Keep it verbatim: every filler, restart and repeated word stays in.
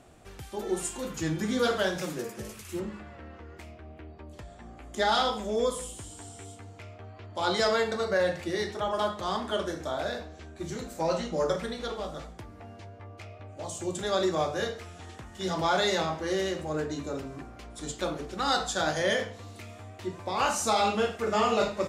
तो उसको जिंदगी भर पेंशन देते हैं। क्यों? क्या वो पार्लियामेंट में बैठ के इतना बड़ा काम कर देता है कि जो एक फौजी बॉर्डर पे नहीं कर पाता? बहुत सोचने वाली बात है कि हमारे यहाँ पे पॉलिटिकल सिस्टम इतना अच्छा है कि पांच साल में प्रधान लखपति